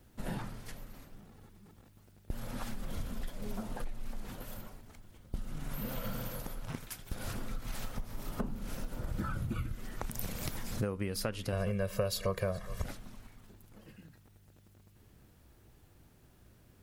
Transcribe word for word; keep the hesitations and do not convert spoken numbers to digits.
There will be a sajda in the first rak'ah.